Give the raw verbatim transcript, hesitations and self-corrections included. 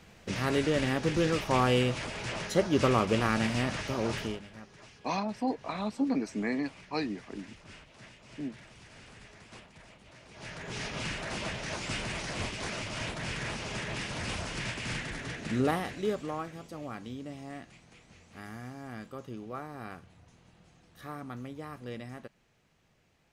เป็นท่าเรื่อยๆนะฮะเพื่อนๆก็คอยเช็คอยู่ตลอดเวลานะฮะก็โอเคนะครับああそうああそうなんですねはいはいうんและเรียบร้อยครับจังหวะนี้นะฮะอ่าก็ถือว่าค่ามันไม่ยากเลยนะฮะ